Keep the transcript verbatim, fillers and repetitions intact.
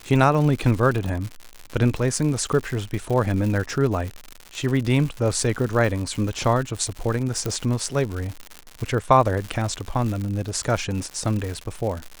She not only converted him, but in placing the scriptures before him in their true light, she redeemed those sacred writings from the charge of supporting the system of slavery, which her father had cast upon them in the discussions some days before.